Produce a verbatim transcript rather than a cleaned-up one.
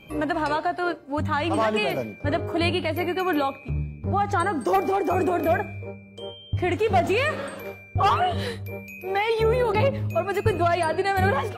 मतलब हवा का तो वो था ही नहीं कि मतलब खुलेगी कैसे, क्योंकि वो लॉक थी। वो अचानक दौड़ दौड़ दौड़ दौड़ दौड़ खिड़की बजी है और मैं यूं ही हो गई और मुझे कोई दुआ याद ही नहीं। मैंने